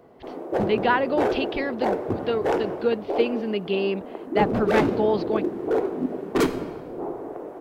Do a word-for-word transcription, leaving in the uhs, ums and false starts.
They gotta go take care of the, the, the good things in the game that prevent goals going...